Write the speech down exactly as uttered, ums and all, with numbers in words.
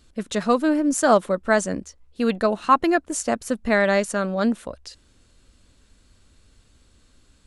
If Jehovah himself were present, he would go hopping up the steps of paradise on one foot.